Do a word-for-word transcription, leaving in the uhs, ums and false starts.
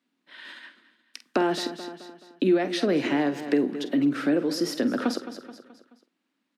But you actually have built an incredible system across